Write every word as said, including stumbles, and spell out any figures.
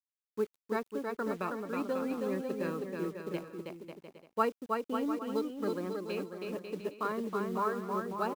which stretches from about three billion years ago to today. White teams look for landscapes that could define when Mars was wet